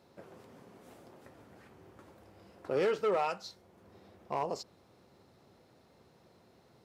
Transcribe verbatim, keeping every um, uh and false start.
So here's the rods. All the